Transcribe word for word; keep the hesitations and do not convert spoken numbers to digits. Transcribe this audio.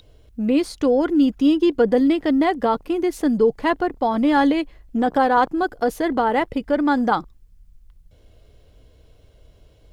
में स्टोर नीतियें गी बदलने कन्नै गाह्कें दे संदोखै पर पौने आह्‌ले नकारात्मक असर बारै फिकरमंद आं।